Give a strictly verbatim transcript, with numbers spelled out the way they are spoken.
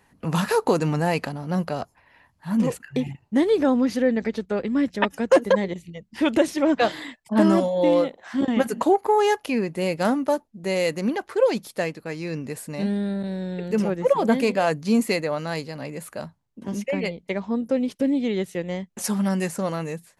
我が子でもないかな。なんか、なんでと、え、すかね。何が面白いのかちょっといまいち分かってないですね。私はがあ伝わっのーて、はい。まず高校野球で頑張って、で、みんなプロ行きたいとか言うんですうね。ーん、そうでも、プロだけですね。が人生ではないじゃないですか。で、確かに。てか、本当に一握りですよね。そうなんです、そうなんです。